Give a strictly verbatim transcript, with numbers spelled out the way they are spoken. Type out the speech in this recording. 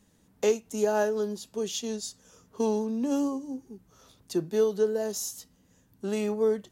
ate the island's bushes. Who knew to build a less leeward